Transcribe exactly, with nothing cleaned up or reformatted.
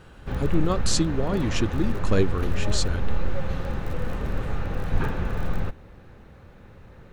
"I do not see why you should leave Clavering," she said.